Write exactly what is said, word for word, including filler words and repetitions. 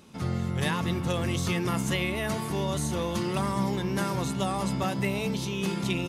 I've been punishing myself for so long, and I was lost, but then she came.